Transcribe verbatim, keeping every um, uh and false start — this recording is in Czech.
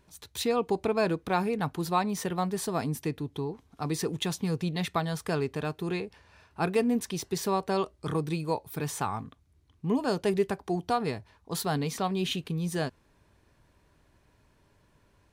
přijel poprvé do Prahy na pozvání Cervantesova institutu, aby se účastnil týdne španělské literatury, argentinský spisovatel Rodrigo Fresán. Mluvil tehdy tak poutavě o své nejslavnější knize